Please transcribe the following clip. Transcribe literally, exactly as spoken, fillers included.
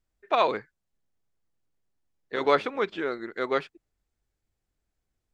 Power. Eu gosto muito de Angra. Eu gosto.